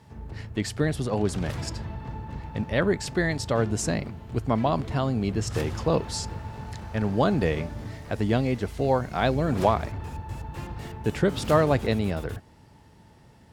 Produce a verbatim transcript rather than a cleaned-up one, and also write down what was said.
The experience was always mixed, and every experience started the same, with my mom telling me to stay close. And one day, at the young age of four, I learned why. The trip started like any other.